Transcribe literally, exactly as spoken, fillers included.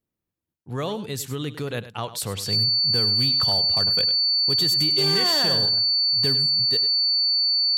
Rome is really good at outsourcing the recall part of it, which is the yeah. initial, the, the